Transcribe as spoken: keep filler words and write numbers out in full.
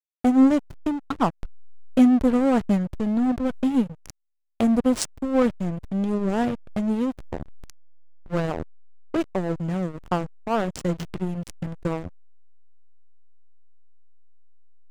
and lift him up, and draw him to nobler aims, and restore him to new life and youthful. Well, we all know how far such dreams can go.